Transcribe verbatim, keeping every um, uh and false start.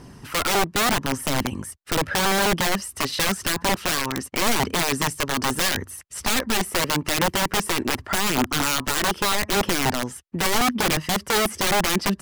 For unbeatable savings, from premium gifts to show-stopping flowers and irresistible desserts, start by saving thirty-three percent with Prime on all body care and candles. Then get a fifteen stem bunch of